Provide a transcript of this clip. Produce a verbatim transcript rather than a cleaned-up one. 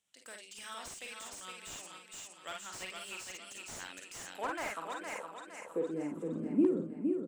Det gør de. De har også begge nogle ambitioner. Ron har så ikke helt set det samme. Grundlag, grundlag, grundlag. Fordi han er livet.